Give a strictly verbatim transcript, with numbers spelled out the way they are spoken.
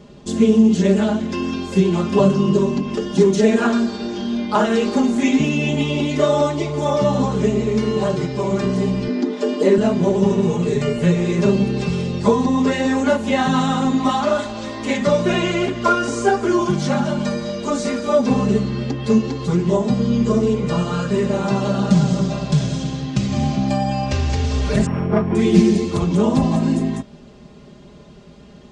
Spingerà fino a quando giungerà ai confini d'ogni cuore, alle porte dell'amore vero, come una fiamma che dove passa brucia, così il tuo amore tutto il mondo invaderà. Resta qui con noi.